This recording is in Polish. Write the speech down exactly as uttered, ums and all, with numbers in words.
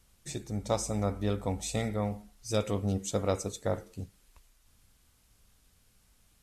się tymczasem nad wielką księgą i zaczął w niej przewracać kartki.